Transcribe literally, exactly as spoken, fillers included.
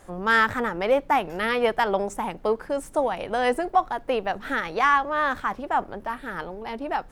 มาขนาดไม่ได้แต่งหน้าเยอะแต่ลงแสงปุ๊บคือสวยเลยซึ่งปกติแบบหายากมากค่ะที่แบบมันจะหาโรงแรมที่แบบ